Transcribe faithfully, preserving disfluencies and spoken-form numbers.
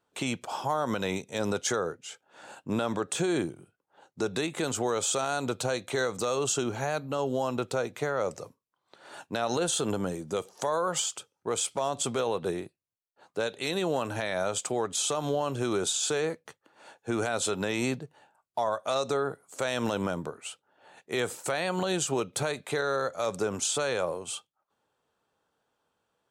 keep harmony in the church. Number two, the deacons were assigned to take care of those who had no one to take care of them. Now listen to me. The first responsibility that anyone has towards someone who is sick, who has a need, are other family members. If families would take care of themselves,